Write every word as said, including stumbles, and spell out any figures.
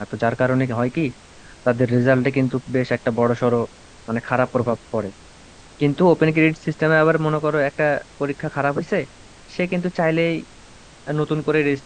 তো যার কারণে হয় কি, তাদের রেজাল্টে কিন্তু বেশ একটা বড় সড়ো মানে খারাপ প্রভাব পড়ে। কিন্তু ওপেন ক্রেডিট সিস্টেমে আবার মনে করো একটা পরীক্ষা খারাপ হয়েছে, সে কিন্তু চাইলেই নতুন করে